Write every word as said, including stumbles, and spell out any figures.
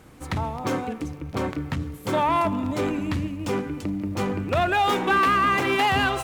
For me, no, nobody else